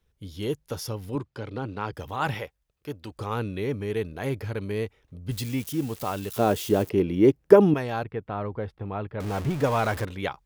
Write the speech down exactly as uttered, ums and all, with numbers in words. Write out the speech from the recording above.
ये तसव्वुर करना नागवार है कि दुकान ने मेरे नए घर में बिजली की मुतल्लिका अशिया के लिए कम मयार के तारों का इस्तेमाल करना भी गवारा कर लिया।